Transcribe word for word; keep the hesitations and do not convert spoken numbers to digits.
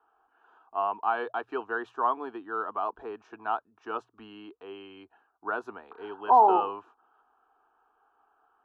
Um, I, I feel very strongly that your About page should not just be a resume, a list oh. of